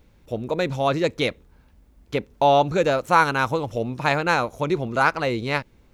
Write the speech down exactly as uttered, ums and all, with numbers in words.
ผมก็ไม่พอที่จะเก็บเก็บออมเพื่อจะสร้างอนาคตของผมภายข้างหน้าคนที่ผมรักอะไรอย่างเงี้ย